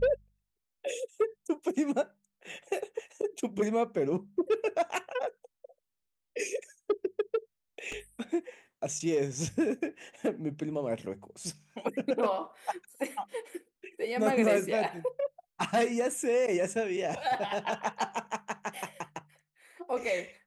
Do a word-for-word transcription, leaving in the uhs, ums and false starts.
Tu prima, tu prima Perú. Así es, mi prima Marruecos. No, se, se No, llama no, Grecia. espérate. Ay, ya sé, ya sabía. Ok,